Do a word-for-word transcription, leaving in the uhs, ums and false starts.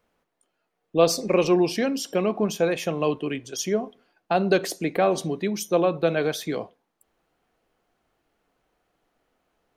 Les resolucions que no concedeixen l'autorització han d'explicar els motius de la denegació.